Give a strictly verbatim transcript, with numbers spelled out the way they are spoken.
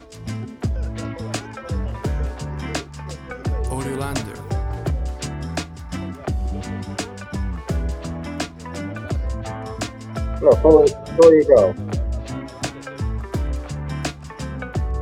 Orlander. No, so, so you go.